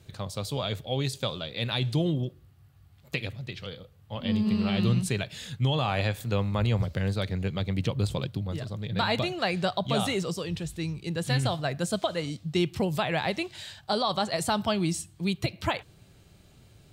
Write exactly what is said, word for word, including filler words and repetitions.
that kind of stuff. So I've always felt like, and I don't take advantage of it or anything. Mm. Right? I don't say like, no lah, I have the money of my parents, so I can I can be jobless for like two months yeah. or something. But I but, think like the opposite yeah. is also interesting in the sense mm. of like the support that they provide, right? I think a lot of us at some point we we take pride